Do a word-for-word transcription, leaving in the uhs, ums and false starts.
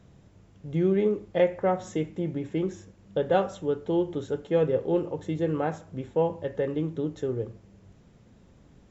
during aircraft safety briefings adults were told to secure their own oxygen mask before attending to children